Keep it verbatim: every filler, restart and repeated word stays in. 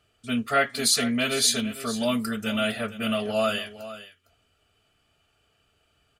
been practicing medicine for longer than I have been alive.